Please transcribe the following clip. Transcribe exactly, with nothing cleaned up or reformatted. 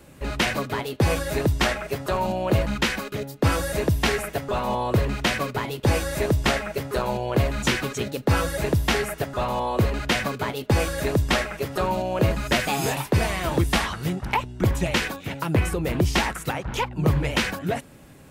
Everybody take to like a donut. Bounce it, twist the ball and everybody take to like a donut. Take it, take it, bounce it, twist the ball and everybody take to like a donut. Let's bounce. We're falling every day. I make so many shots like cameraman. Let's